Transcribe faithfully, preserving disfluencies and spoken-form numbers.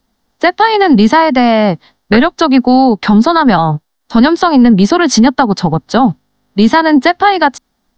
세파이는 리사에 대해 매력적이고 겸손하며 전염성 있는 미소를 지녔다고 적었죠. 리사는 세파이가